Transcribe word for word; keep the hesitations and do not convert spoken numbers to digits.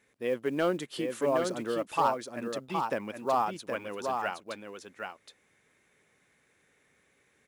They have been known to keep frogs under a pot and to beat them with rods when there was a drought.